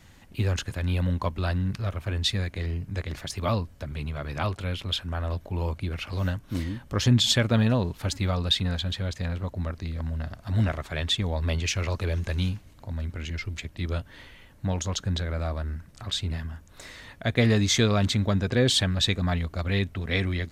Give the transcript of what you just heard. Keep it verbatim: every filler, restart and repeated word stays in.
i doncs que teníem un cop l'any la referència d'aquell festival. També n'hi va haver d'altres, la Setmana del Color aquí a Barcelona, mm-hmm. però sense, certament el Festival de Cine de Sant Sebastià es va convertir en una, en una referència, o almenys això és el que vam tenir com a impressió subjectiva molts dels que ens agradaven al cinema. Aquella edició de l'any cinquanta-tres sembla ser que Mario Cabré, torero i